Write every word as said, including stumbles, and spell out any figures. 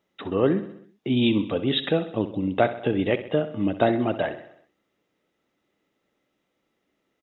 soroll i impedisca el contacte directe metall-metall.